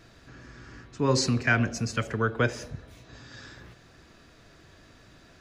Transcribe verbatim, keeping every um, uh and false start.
as well as some cabinets and stuff to work with.